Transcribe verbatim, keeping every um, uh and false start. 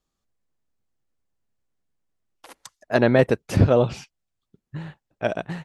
انا ماتت خلاص.